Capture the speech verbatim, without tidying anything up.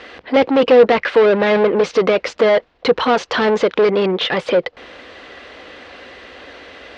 "Let me go back for a moment, Mister Dexter, to past times at Gleninch," I said.